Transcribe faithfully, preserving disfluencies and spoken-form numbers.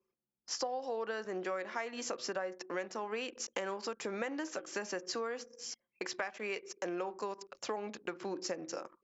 Stallholders enjoyed highly subsidized rental rates and also tremendous success as tourists, expatriates, and locals thronged the food center.